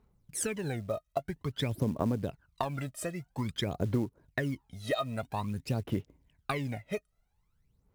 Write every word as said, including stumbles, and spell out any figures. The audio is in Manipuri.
ꯑꯃ꯭ꯔꯤꯠꯁꯔꯗ ꯂꯩꯕ ꯑꯄꯤꯛꯄ ꯆꯥꯐꯝ ꯑꯃꯗ ꯑꯃ꯭ꯔꯤꯠꯁꯔꯤ ꯀꯨꯜꯆꯥ ꯑꯗꯨ ꯑꯩ ꯌꯥꯝꯅ ꯄꯥꯝꯅ ꯆꯥꯈꯤ꯫ ꯑꯩꯅ ꯍꯦꯛ